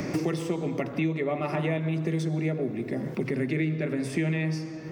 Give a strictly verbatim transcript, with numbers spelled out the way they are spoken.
esfuerzo compartido que va más allá del Ministerio de Seguridad Pública, porque requiere intervenciones